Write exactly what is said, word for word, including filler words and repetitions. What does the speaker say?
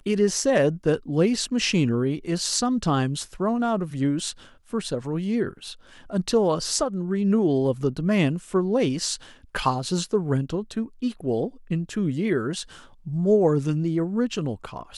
It is said that lace machinery is sometimes thrown out of use for several years, until a sudden renewal of the demand for lace causes the rental to equal, in two years, more than the original cost.